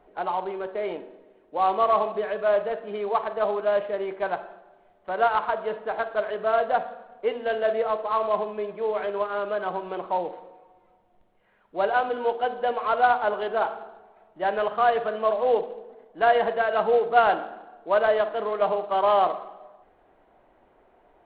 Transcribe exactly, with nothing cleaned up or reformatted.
العظيمتين، وأمرهم بعبادته وحده لا شريك له، فلا أحد يستحق العبادة إلا الذي أطعمهم من جوع وآمنهم من خوف. والأمن مقدم على الغذاء، لأن الخائف المرعوب لا يهدأ له بال ولا يقر له قرار.